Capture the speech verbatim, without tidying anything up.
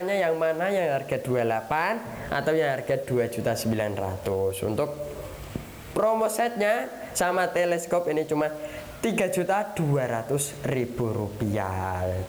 yang mana yang harga dua puluh delapan atau yang harga dua juta sembilan ratus. Untuk promo setnya sama teleskop ini cuma tiga juta dua ratus ribu rupiah.